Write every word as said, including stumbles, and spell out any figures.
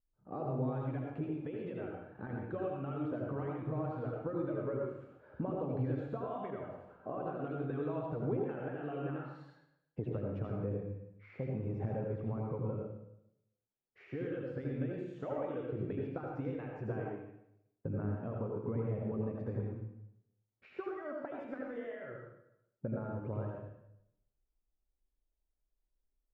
Otherwise you'd have to keep feeding her, and God knows that grain prices are through the roof. My donkeys are starving off. I don't know that they'll last a winter, let alone us," his friend chimed in, shaking his head over his wine goblet. "Should have seen these sorry-looking beasts Bastien had today." The man elbowed the grey-haired one next to him. "Shut your face over here," the man replied.